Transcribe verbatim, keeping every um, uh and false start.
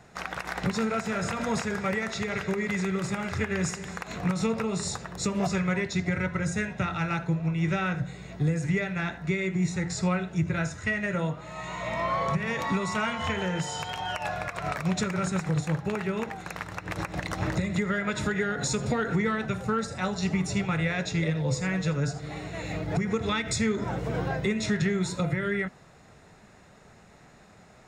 Muchas gracias. Somos el Mariachi Arcoíris de Los Ángeles. Nosotros somos el mariachi que representa a la comunidad lesbiana, gay, bisexual y transgénero de Los Ángeles. Muchas gracias por su apoyo. Thank you very much for your support. We are the first L G B T mariachi in Los Angeles. We would like to introduce a very